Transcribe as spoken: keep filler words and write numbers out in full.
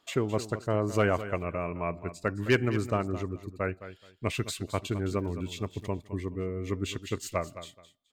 Czy u was taka zajawka na Real Madryt? Tak w jednym zdaniu, żeby tutaj naszych słuchaczy nie zanudzić na początku, żeby, żeby się przedstawić.